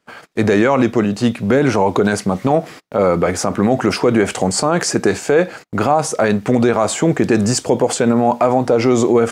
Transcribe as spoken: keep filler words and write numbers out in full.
Et d'ailleurs, les politiques belges reconnaissent maintenant euh, bah, simplement que le choix du F trente-cinq s'était fait grâce à une pondération qui était disproportionnellement avantageuse au F